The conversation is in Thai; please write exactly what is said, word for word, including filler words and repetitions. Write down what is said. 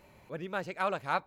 วันนี้มาเช็คเอาท์เหรอครับ